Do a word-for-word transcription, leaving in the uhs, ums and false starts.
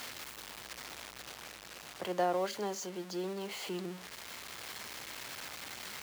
придорожное заведение фильм